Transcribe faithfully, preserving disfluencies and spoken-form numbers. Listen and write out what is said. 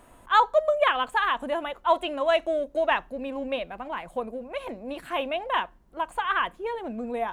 เอาก็มึงอยากรักสะอาดคนเดียวทำไมเอาจริงนะเว้ยกูกูแบบกูมีรูเมทมาตั้งหลายคนกูไม่เห็นมีใครแม่งแบบรักสะอาดที่อะไรเหมือนมึงเลยอะ